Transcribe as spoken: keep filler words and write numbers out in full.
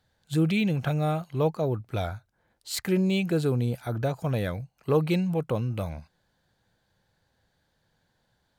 जुदि नोंथाङा ल'ग आउटब्ला, स्क्रिननि गोजौनि आगदा खनायाव ल'गिन बटन दं।